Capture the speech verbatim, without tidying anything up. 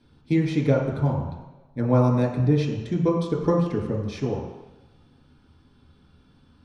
Here she got becalmed, and while in that condition, two boats approached her from the shore.